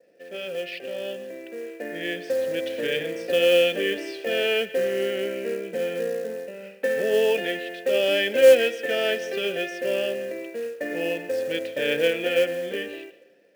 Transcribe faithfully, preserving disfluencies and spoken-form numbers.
Verstand ist mit Finsternis verhüllen, wo nicht deines Geistes Hand uns mit hellem Licht